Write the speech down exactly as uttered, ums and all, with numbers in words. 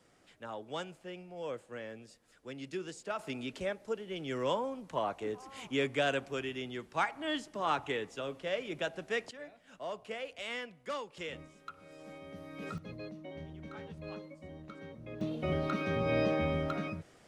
Now, one thing more, friends. When you do the stuffing, you can't put it in your own pockets. You gotta put it in your partner's pockets, okay? You got the picture? Okay, and go, kids. In your partner's pockets.